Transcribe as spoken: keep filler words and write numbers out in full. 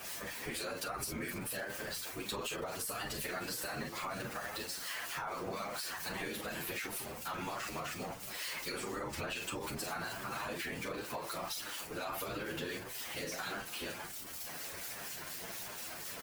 who's a dance and movement therapist. We talked to her about the scientific understanding behind the practice, how it works, and who it's beneficial for, and much, much more. It was a real pleasure talking to Anna, and I hope you enjoyed the podcast. Without further ado, here's Anna Keeler.